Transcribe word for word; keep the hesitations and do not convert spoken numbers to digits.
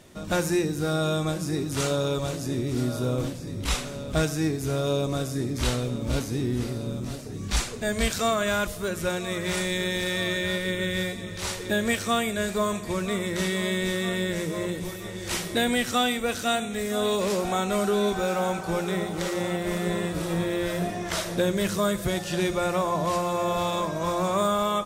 عزيزة عزيزة عزيزة عزیزم عزیزم عزیزم میخوای حرف بزنی نمیخوای نگام کنی نمیخوای بخندی و منو رو برام کنی نمیخوای فکری برام